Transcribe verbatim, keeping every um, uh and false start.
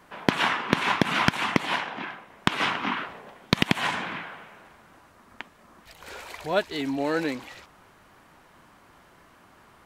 What a morning.